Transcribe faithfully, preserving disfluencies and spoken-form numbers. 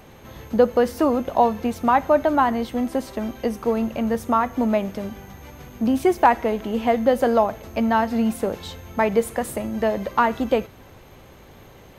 The pursuit of the smart water management system is going in the smart momentum. D C S faculty helped us a lot in our research by discussing the architecture